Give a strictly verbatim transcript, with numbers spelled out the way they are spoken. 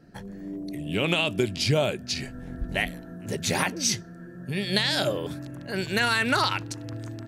You're not the judge. The, the judge? No. No, I'm not.